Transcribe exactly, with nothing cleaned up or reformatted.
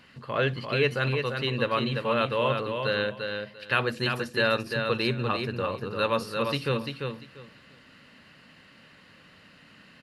Kalt, ich gehe jetzt einfach dorthin, der war nie vorher dort und äh, ich glaube jetzt nicht, dass der ein super Leben hatte dort. Also der war sicher, sicher